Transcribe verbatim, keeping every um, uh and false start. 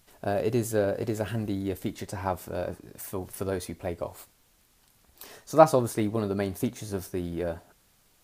Uh, it is a it is a handy feature to have uh, for for those who play golf. So that's obviously one of the main features of the uh,